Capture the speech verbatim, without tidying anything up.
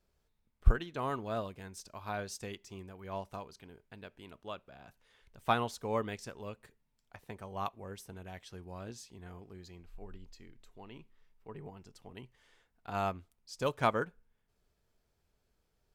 pretty darn well against Ohio State team that we all thought was going to end up being a bloodbath. The final score makes it look, I think, a lot worse than it actually was, you know, losing forty to twenty, forty-one to twenty. Um, still covered.